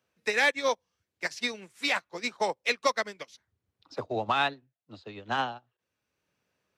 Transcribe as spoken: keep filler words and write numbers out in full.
literario que ha sido un fiasco, dijo el Coca Mendoza. Se jugó mal, no se vio nada.